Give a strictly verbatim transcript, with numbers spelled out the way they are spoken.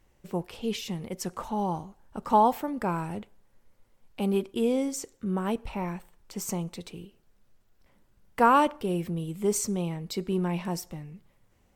vocation. It's a call, a call from God, and it is my path to sanctity. God gave me this man to be my husband,